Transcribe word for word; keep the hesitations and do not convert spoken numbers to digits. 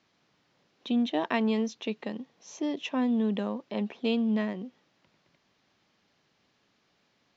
Ginger Onions Chicken Szechuan Noodle and Plain Naan